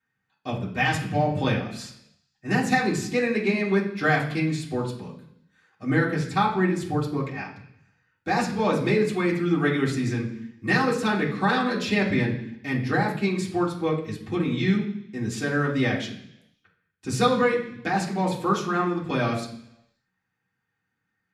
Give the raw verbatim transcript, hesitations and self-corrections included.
of the basketball playoffs. And that's having skin in the game with DraftKings Sportsbook, America's top-rated sportsbook app. Basketball has made its way through the regular season. Now it's time to crown a champion, and DraftKings Sportsbook is putting you in the center of the action. To celebrate basketball's first round of the playoffs,